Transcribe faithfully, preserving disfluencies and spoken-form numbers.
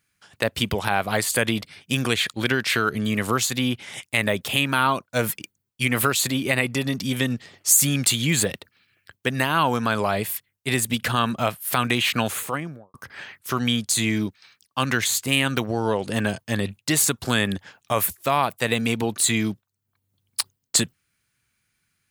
that people have. I studied English literature in university, and I came out of university and I didn't even seem to use it. But now in my life, it has become a foundational framework for me to understand the world and a, and a discipline of thought that I'm able to, to